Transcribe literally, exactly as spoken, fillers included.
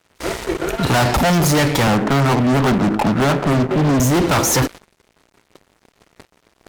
La Transyaca est aujourd'hui recouverte et utilisée par certains